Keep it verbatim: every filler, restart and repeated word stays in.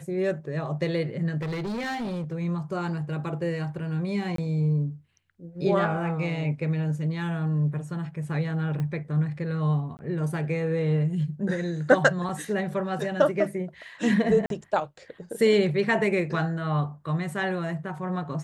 recibí hote- hoteler- en hotelería y tuvimos toda nuestra parte de gastronomía y, y la verdad que, Wow. que me lo enseñaron personas que sabían al respecto, no es que lo, lo saqué de, del cosmos la información, así que sí. De TikTok. Sí, fíjate que cuando comes algo de esta forma